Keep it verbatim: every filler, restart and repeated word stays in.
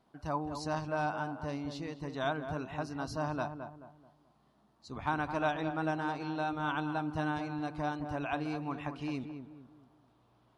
أنت سهلا أنت إن شئت جعلت الحزن سهلا. سبحانك لا علم لنا إلا ما علمتنا إنك أنت العليم الحكيم.